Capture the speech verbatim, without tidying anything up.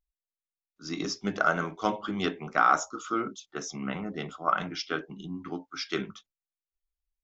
Sie ist mit einem komprimierten Gas gefüllt, dessen Menge den voreingestellten Innendruck bestimmt.